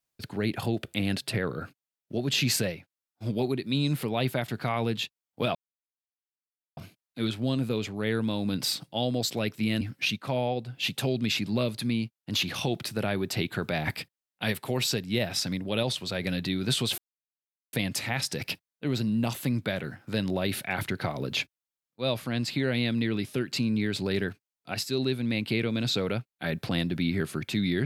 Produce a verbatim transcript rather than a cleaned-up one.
with great hope and terror. What would she say? What would it mean for life after college? Well, it was one of those rare moments, almost like the end. She called, she told me she loved me, and she hoped that I would take her back. I, of course, said yes. I mean, what else was I going to do? This was fantastic. There was nothing better than life after college. Well, friends, here I am nearly thirteen years later. I still live in Mankato, Minnesota. I had planned to be here for two years.